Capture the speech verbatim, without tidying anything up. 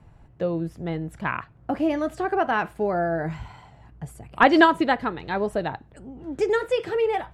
those men's car. Okay, and let's talk about that for a second. I did not see that coming. I will say that. Did not see it coming at